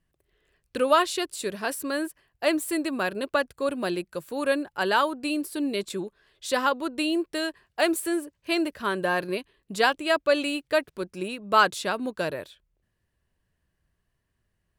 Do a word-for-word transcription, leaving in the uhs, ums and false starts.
ترواہ شیتھ شُراہَس منٛز أمۍ سٕنٛدِ مرنہٕ پتہٕ کوٚر ملک کافورَن علاؤالدین سُنٛد نیٚچُو شہاب الدین تہٕ أمۍ سٕنٛز ہیٚنٛدِ خانٛدارنہِ جاتِیا پلی کٹھ پتلی بادشاہ مُقرر۔